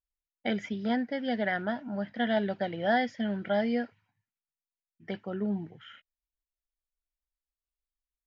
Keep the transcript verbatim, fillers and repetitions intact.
El siguiente diagrama muestra a las localidades en un radio de de Columbus.